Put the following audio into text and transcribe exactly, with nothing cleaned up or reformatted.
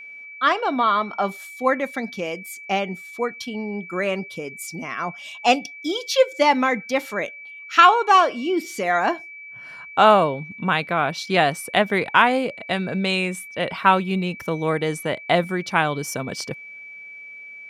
I'm a mom of four different kids and fourteen grandkids now, and each of them are different. How about you, Sarah? Oh my gosh, yes. Every I am amazed at how unique the Lord is that every child is so much different.